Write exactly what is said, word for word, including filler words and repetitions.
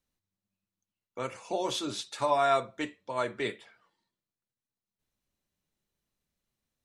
But horses tire bit by bit.